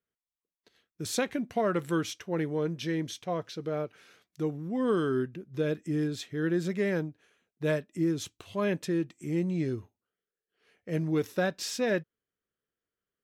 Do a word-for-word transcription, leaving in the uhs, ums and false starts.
The second part of verse twenty-one, James talks about the word that is, here it is again, that is planted in you. And with that said,